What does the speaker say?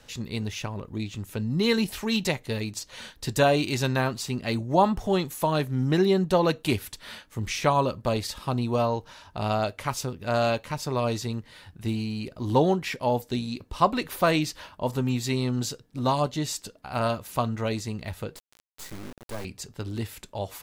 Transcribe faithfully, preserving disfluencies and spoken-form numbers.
in the Charlotte region for nearly three decades, today is announcing a one point five million dollars gift from Charlotte-based Honeywell, uh, catal uh, catalyzing the launch of the public phase of the museum's largest uh, fundraising effort to date, the Lift Off